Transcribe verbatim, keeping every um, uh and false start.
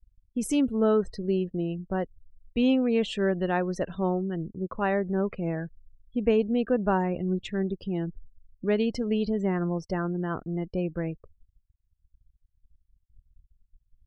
He seemed loath to leave me, but being reassured that I was at home and required no care, he bade me good-bye and returned to camp, ready to lead his animals down the mountain at daybreak.